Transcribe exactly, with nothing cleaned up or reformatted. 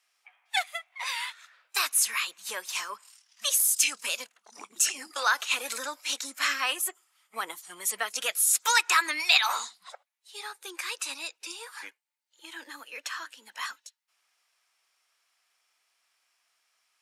That's right, Yo-Yo. Be stupid. Two block-headed little piggy pies. One of whom is about to get split down the middle. You don't think I did it, do you? You don't know what you're talking about.